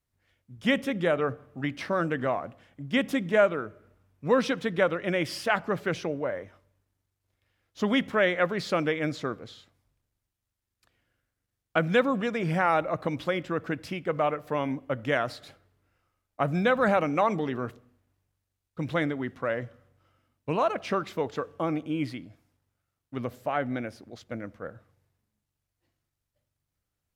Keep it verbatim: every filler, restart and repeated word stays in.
Get together, return to God. Get together, worship together in a sacrificial way. So we pray every Sunday in service. I've never really had a complaint or a critique about it from a guest. I've never had a non-believer complain that we pray. But a lot of church folks are uneasy with the five minutes that we'll spend in prayer.